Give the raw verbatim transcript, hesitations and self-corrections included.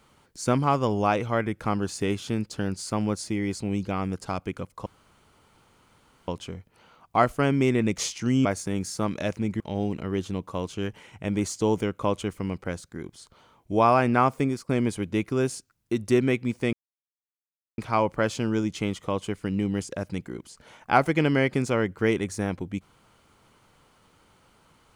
Somehow the lighthearted conversation turned somewhat serious when we got on the topic of culture. Our friend made an extreme by saying some ethnic groups own original culture and they stole their culture from oppressed groups. While I now think this claim is ridiculous, it did make me think how oppression really changed culture for numerous ethnic groups. African Americans are a great example because